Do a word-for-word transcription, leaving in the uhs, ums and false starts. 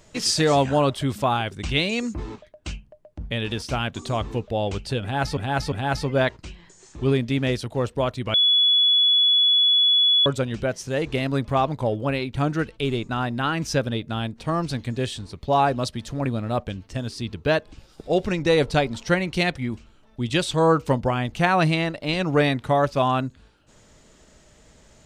It's here on one oh two point five The Game, and it is time to talk football with Tim Hassel, Hassel, Hasselbeck. Willie and D-Mates, of course, brought to you by on your bets today. Gambling problem? Call one eight hundred eight eight nine nine seven eight nine. Terms and conditions apply. Must be twenty-one and up in Tennessee to bet. Opening day of Titans training camp. You, we just heard from Brian Callahan and Rand Carthon.